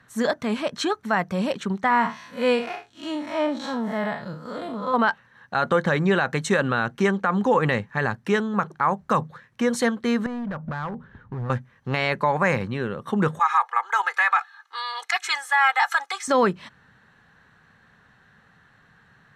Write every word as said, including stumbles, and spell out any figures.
giữa thế hệ trước và thế hệ chúng ta. Không ạ? À, tôi thấy như là cái chuyện mà kiêng tắm gội này, hay là kiêng mặc áo cộc, kiêng xem tivi, đọc báo. Ui, nghe có vẻ như không được khoa học lắm đâu mẹ Tép ạ. Ừ, các chuyên gia đã phân tích rồi.